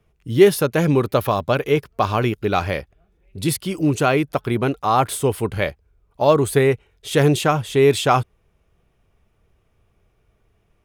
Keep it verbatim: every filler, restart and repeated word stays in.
یہ سطح مرتفع پر ایک پہاڑی قلعہ ہے جس کی اونچائی تقریباً آٹھ سو فٹ ہے اور اسے شہنشاہ شیر شاہ